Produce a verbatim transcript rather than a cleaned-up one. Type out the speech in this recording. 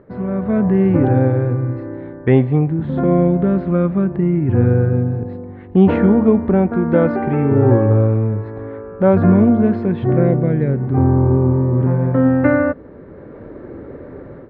Lavadeiras, bem-vindo sol das lavadeiras, enxuga o pranto das crioulas, das mãos dessas trabalhadoras.